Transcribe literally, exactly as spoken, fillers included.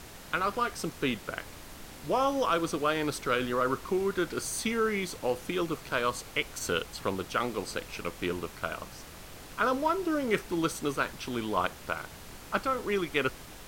and I'd like some feedback. While I was away in Australia, I recorded a series of Field of Chaos excerpts from the jungle section of Field of Chaos, and I'm wondering if the listeners actually liked that. I don't really get a